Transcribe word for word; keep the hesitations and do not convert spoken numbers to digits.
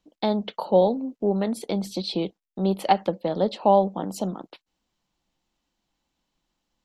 and Cole Women's Institute meets at the Village Hall once a month.